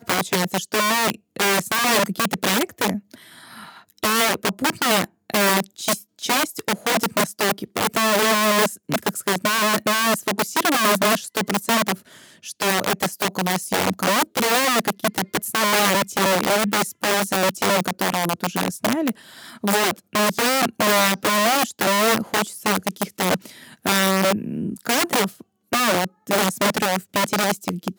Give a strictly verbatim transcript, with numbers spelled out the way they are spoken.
получается, что мы э, снимаем какие-то проекты, и попутно э, часть, часть уходит на стоки. Поэтому мы, как сказать, не сфокусированы, знаешь, сто процентов, что это стоковая съемка. Мы реально какие-то подснимаем темы, либо используем темы, которые вот уже сняли. Вот. Но я э, понимаю, что мне хочется каких-то э, кадров. Ну, вот я смотрю в Пинтересте какие-то